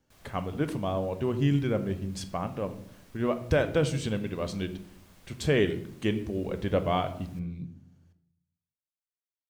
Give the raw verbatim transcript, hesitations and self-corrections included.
kammede lidt for meget over, det var hele det der med hendes barndom. Det var, der, der synes jeg nemlig, det var sådan et totalt genbrug af det, der var i den